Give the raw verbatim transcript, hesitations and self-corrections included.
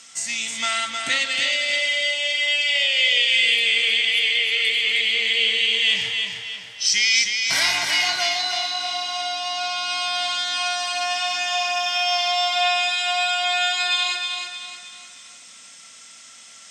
See my baby. She gotta be alone.